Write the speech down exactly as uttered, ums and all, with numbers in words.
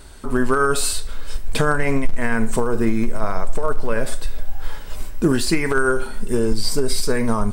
reverse turning, and for the uh, forklift, the receiver is this thing on